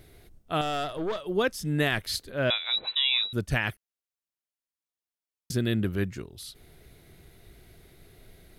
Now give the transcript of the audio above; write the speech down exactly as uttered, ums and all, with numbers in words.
Uh, what what's next? Uh, the tax and individuals.